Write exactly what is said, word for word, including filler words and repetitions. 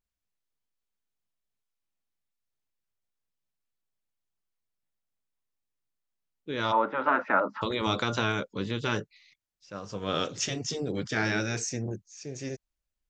对呀，我就在想成语嘛，刚才我就在想什么"天津无价"呀，在新新新